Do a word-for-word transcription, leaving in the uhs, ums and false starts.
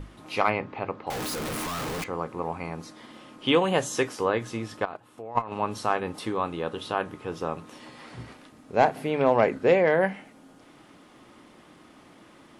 giant pedipalps in the front, which are like little hands. He only has six legs. He's got four on one side and two on the other side because um, that female right there